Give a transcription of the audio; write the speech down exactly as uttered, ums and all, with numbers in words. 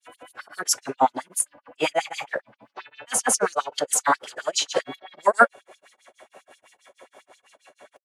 First components in the header. This is a result of the Snarky relationship or